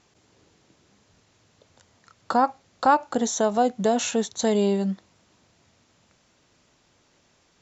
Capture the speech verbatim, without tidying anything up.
как как рисовать дашу из царевен